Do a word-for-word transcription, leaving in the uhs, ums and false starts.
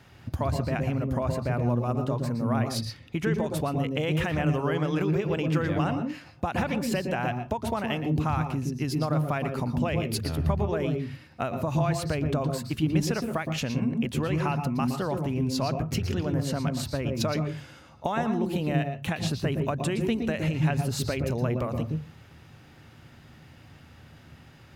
price about him and a price about a lot of other dogs in the race. He drew box one. The air came out of the room a little bit when he drew one. But having said that, box one at Angle Park is, is not a fait accompli. It's, it's probably, uh, for high-speed dogs, if you miss it a fraction, it's really hard to muster off the inside, particularly when there's so much speed. So I am looking at Catch the Thief. I do think that he has the speed to lead, but I think